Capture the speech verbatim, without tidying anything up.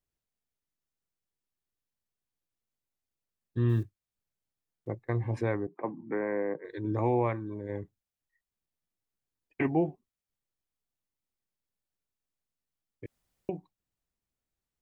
امم مكانها ثابت. طب آه، اللي هو التربو.